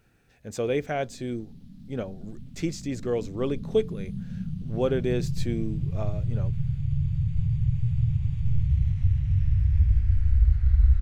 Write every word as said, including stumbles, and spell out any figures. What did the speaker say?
And so they've had to, you know, r- teach these girls really quickly what it is to, uh, you know,